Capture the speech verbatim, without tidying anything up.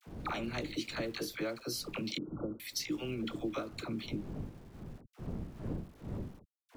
Einheitlichkeit des Werkes und die Identifizierung mit Robert Campin.